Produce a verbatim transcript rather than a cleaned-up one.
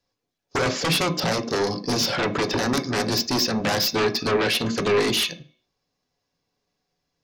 Her official title is Her Britannic Majesty's Ambassador to the Russian Federation.